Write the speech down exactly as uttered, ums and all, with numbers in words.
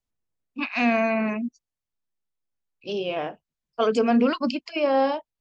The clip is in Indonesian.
Mm-mm. Iya. Kalau zaman dulu begitu ya.